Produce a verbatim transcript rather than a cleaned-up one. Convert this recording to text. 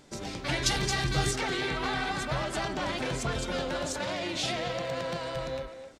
Kitchen